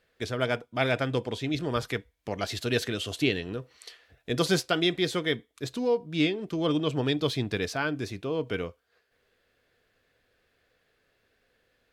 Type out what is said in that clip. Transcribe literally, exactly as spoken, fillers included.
que se valga, valga tanto por sí mismo más que por las historias que lo sostienen, ¿no? Entonces también pienso que estuvo bien, tuvo algunos momentos interesantes y todo, pero